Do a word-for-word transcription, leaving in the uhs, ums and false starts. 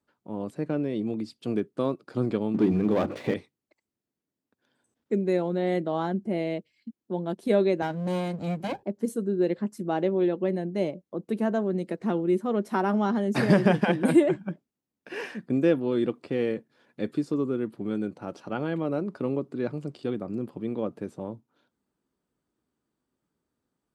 어 세간의 이목이 집중됐던 그런 경험도 있는 것 같아. 근데 오늘 너한테 뭔가 기억에 남는 일들, 에피소드들을 같이 말해 보려고 했는데 어떻게 하다 보니까 다 우리 서로 자랑만 하는 시간이 됐길래 근데 뭐 이렇게 에피소드들을 보면은 다 자랑할 만한 그런 것들이 항상 기억에 남는 법인 것 같아서